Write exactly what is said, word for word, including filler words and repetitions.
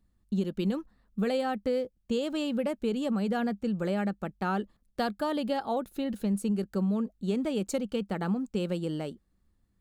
இருப்பினும், விளையாட்டு தேவையை விட பெரிய மைதானத்தில் விளையாடப்பட்டால், தற்காலிக அவுட்ஃபீல்ட் ஃபென்சிங்கிற்கு முன் எந்த எச்சரிக்கைத் தடமும் தேவையில்லை.